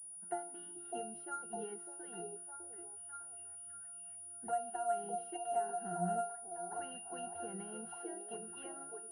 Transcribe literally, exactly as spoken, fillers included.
等你欣赏伊的水，阮兜的小徛园开几片的小金鹰。